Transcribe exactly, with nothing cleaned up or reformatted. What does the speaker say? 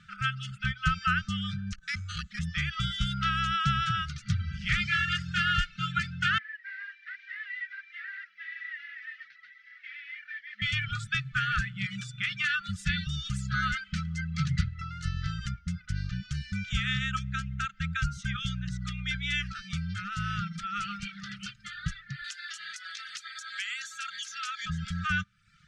Los detalles que ya no se usan. Quiero cantarte canciones con mi vieja guitarra, besar tus labios mojados.